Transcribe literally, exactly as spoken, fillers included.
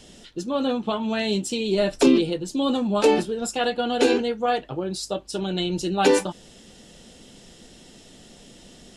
There's more than one way in T F T here. There's more than one, cause with my scattergun not aiming it right. I won't stop till my name's in lights. The